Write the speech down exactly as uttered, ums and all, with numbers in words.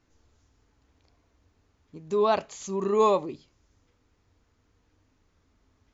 эдуард суровый